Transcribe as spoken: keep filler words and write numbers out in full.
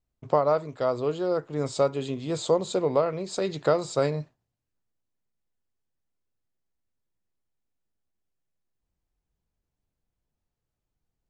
Não parava em casa. Hoje a criançada de hoje em dia é só no celular, nem sair de casa sai, né?